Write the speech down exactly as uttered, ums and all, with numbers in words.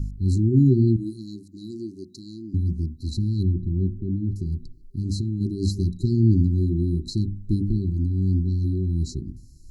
As a rule, we have neither the time nor the desire to look beneath it, and so it is that commonly we accept people on their own valuation.